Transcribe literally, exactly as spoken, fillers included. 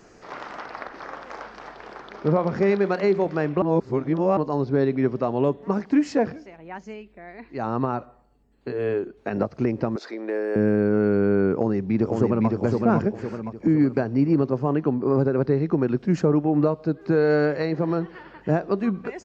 Mevrouw van Gemen, maar even op mijn blad voor Grimoire, want anders weet ik niet of het allemaal loopt. Mag ik Truus zeggen? Jazeker. Ja, maar... Uh, en dat klinkt dan misschien uh, oneerbiedig of zo, maar dat mag ik best vragen. U bent niet iemand waarvan ik, om, wat tegen ik onmiddellijk Truus zou roepen, omdat het uh, een van mijn... Hè, want u,